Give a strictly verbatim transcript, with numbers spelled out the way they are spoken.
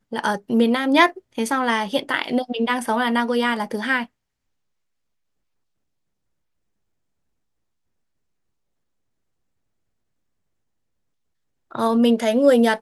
là ở miền Nam nhất. Thế sau là hiện tại nơi mình đang sống là Nagoya là thứ hai. Ờ, mình thấy người Nhật